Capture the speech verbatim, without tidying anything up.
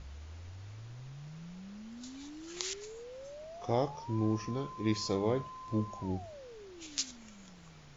Как нужно рисовать букву?